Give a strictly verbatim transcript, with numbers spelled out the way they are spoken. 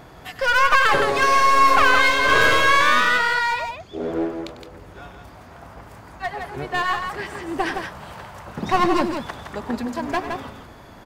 수고하셨습니다. 수고하셨습니다. 가방군, 너 공 좀 찬다?